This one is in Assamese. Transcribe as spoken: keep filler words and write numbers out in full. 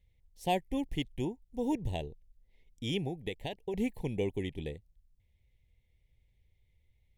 ছাৰ্টটোৰ ফিটটো বহুত ভাল। ই মোক দেখাত অধিক সুন্দৰ কৰি তোলে।